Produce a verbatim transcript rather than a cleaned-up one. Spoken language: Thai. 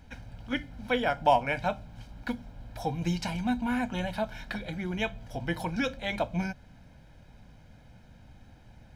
ไม่อยากบอกเลยครับคือผมดีใจมากๆเลยนะครับคือไอวิวเนี่ยผมเป็นคนเลือกเองกับมือ